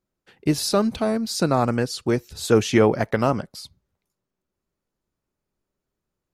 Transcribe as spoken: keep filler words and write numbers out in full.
is sometimes synonymous with socioeconomics.